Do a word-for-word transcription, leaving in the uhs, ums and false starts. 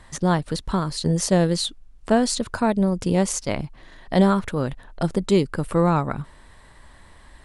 His life was passed in the service first of Cardinal d'Este and afterward of the Duke of Ferrara.